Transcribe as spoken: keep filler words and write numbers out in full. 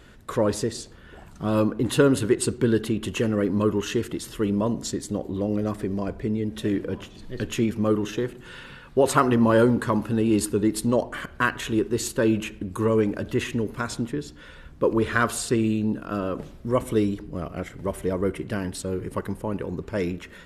crisis. Um, in terms of its ability to generate modal shift, it's three months. It's not long enough, in my opinion, to ach- achieve modal shift. What's happened in my own company is that it's not actually at this stage growing additional passengers, but we have seen uh, roughly, well, actually roughly, I wrote it down, so if I can find it on the page,